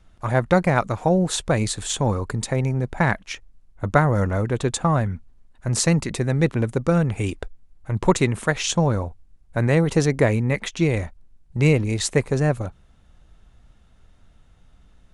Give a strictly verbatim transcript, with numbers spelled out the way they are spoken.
I have dug out the whole space of soil containing the patch, a barrow load at a time, and sent it to the middle of the burn heap, and put in fresh soil, and there it is again next year, nearly as thick as ever.